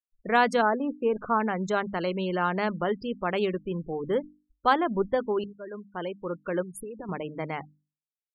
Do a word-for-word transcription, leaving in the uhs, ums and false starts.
ராஜா அலி ஷேர்கான் அஞ்சான் தலைமையிலான பல்டி படையெடுப்பின் போது பல புத்த கோயில்களும் கலைப்பொருட்களும் சேதமடைந்தன.